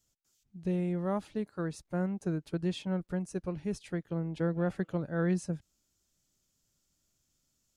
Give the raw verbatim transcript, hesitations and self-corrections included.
They roughly correspond to the traditional principal historical and geographical areas of